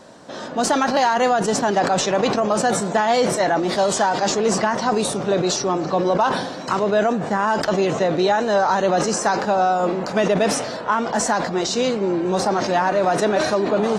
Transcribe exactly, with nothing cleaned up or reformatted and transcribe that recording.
მოსამართლე არევაძესთან დაკავშირებით, რომელსაც დაეწერა მიხეილ სააკაშვილის გათავისუფლების შუამდგომლობა, ამბობენ, რომ დააკვირდებიან არევაძის საქმედებებს ამ საქმეში. მოსამართლე არევაძემ ერთხელ უკვე